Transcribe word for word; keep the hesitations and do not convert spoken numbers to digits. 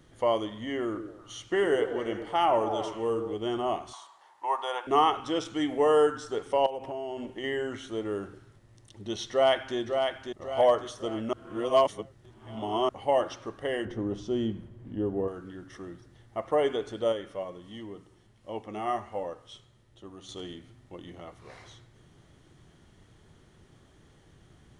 Father, your Spirit would empower this word within us. Lord, that it not just be words that fall upon ears that are distracted, distracted hearts that are not real often, my hearts prepared to receive your word and your truth. I pray that today, Father, you would open our hearts to receive what you have for us.